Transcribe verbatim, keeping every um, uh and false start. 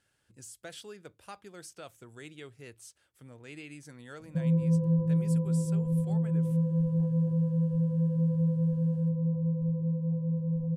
Especially the popular stuff, the radio hits from the late eighties and the early nineties. That music was so formative.